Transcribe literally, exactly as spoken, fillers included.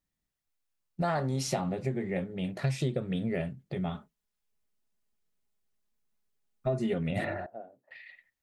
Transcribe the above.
那你想的这个人名，他是一个名人，对吗？超级有名。